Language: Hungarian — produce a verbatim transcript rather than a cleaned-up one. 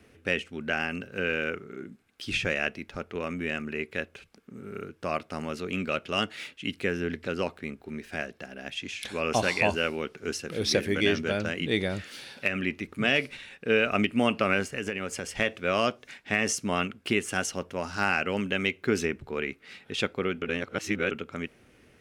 Pest-Budán kisajátítható a műemléket tartalmazó ingatlan, és így kezdődik az akvinkumi feltárás is. Valószínűleg Aha. ezzel volt összefüggésben. összefüggésben. Igen. Említik meg. Amit mondtam, ez ezernyolcszázhetvenhat, Hensman kétszázhatvanhárom, de még középkori. És akkor úgy mondják a szíverdök, amit